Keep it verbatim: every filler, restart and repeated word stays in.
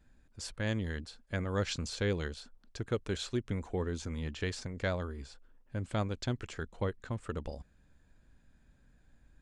The Spaniards and the Russian sailors took up their sleeping quarters in the adjacent galleries and found the temperature quite comfortable.